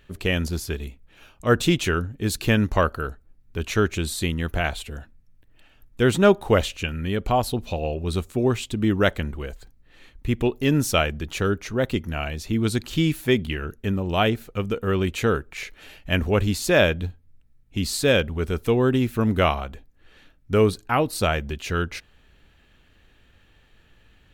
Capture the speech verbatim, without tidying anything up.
of Kansas City. Our teacher is Ken Parker, the church's senior pastor. There's no question the Apostle Paul was a force to be reckoned with. People inside the church recognize he was a key figure in the life of the early church, and what he said, he said with authority from God. Those outside the church